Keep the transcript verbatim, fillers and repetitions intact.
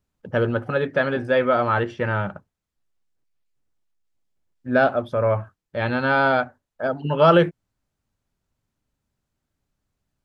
طب المدفونة دي بتعمل ازاي بقى؟ معلش انا. لا بصراحة يعني انا منغلق.